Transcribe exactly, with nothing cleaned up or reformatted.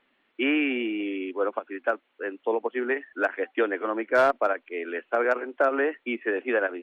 y bueno, facilitar en todo lo posible la gestión económica para que les salga rentable y se decidan a